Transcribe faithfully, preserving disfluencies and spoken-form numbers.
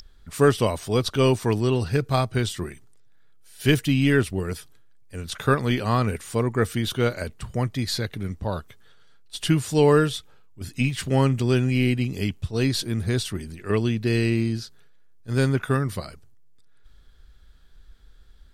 First off, let's go for a little hip-hop history. fifty years worth, and it's currently on at Fotografiska at twenty-second and Park. It's two floors, with each one delineating a place in history, the early days, and then the current vibe.